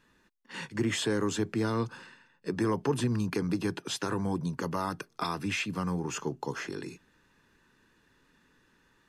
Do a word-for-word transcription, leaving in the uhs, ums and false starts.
Když se rozepěl, bylo pod zimníkem vidět staromódní kabát a vyšívanou ruskou košili.